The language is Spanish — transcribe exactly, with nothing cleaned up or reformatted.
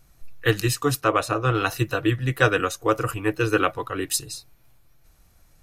El disco está basado en la cita bíblica de los cuatro jinetes del Apocalipsis.